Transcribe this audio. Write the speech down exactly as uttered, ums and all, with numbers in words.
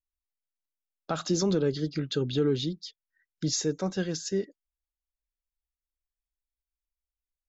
Partisan de l'agriculture biologique, il s'est intéressé